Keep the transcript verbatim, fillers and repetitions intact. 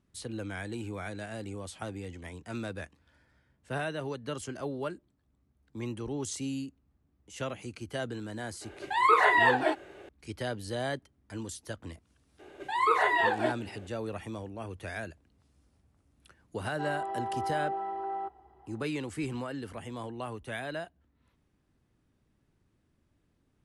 وسلم عليه وعلى آله وأصحابه أجمعين. أما بعد، فهذا هو الدرس الأول من دروس شرح كتاب المناسك من كتاب زاد المستقنع الإمام الحجاوي رحمه الله تعالى. وهذا الكتاب يبين فيه المؤلف رحمه الله تعالى